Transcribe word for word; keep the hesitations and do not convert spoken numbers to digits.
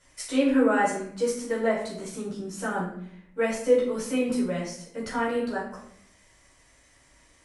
Stream horizon, just to the left of the sinking sun, rested or seemed to rest a tiny black